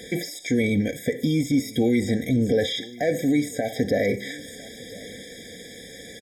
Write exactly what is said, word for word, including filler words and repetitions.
stream for Easy Stories in English every Saturday.